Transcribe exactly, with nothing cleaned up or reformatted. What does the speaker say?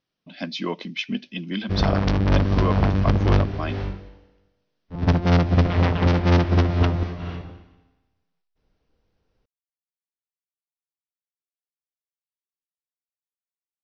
Hans-Joachim Schmidt in Wilhelmshaven and grew up in Frankfurt am Main.